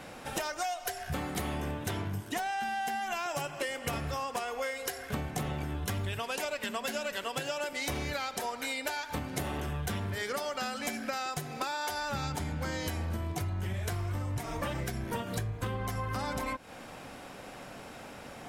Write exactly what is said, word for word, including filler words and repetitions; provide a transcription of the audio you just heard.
No me llore, que no me llore, mira, bonina, negrona, linda, mala, mi güey.